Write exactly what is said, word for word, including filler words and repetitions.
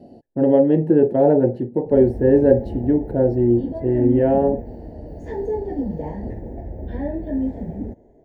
Normalmente detrás de la salchipapa y ustedes salchiyucas y sería... 선전역입니다. 다음 정류소는